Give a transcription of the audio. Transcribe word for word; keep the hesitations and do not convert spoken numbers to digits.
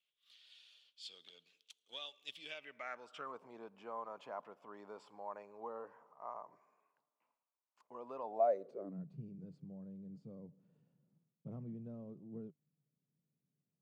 So good. Well, if you have your Bibles, turn with me to Jonah chapter three this morning. We're um, we're a little light on our team this morning, and so, but how many of you know we're